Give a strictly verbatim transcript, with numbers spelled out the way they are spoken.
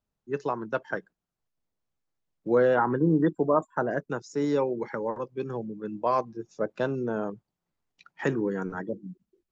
يطلع من ده بحاجه. وعمالين يلفوا بقى في حلقات نفسيه وحوارات بينهم وبين بعض، فكان حلو يعني، عجبني.